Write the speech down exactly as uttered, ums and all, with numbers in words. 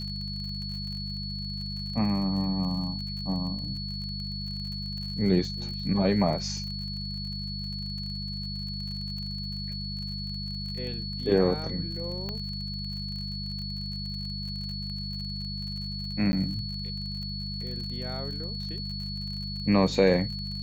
Ah, ah, listo, no hay Listo. más. El ¿Qué otra? diablo. Mm, El diablo, ¿sí? no sé.